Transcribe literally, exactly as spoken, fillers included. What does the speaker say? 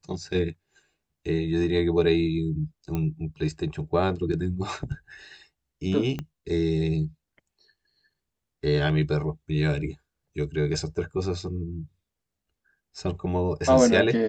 Entonces, eh, yo diría que por ahí un, un PlayStation cuatro que tengo. Y eh, eh, a mi perro me llevaría. Yo creo que esas tres cosas son, son como Ah, bueno, es esenciales. que